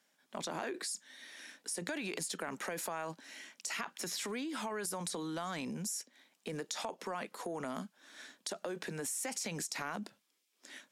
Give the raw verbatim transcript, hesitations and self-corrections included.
not a hoax. So go to your Instagram profile, tap the three horizontal lines in the top right corner to open the Settings tab.